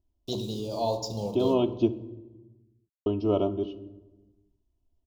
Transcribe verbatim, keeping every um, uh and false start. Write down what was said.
Birliği, Altın Genel Ordu. olarak ciddi oyuncu veren bir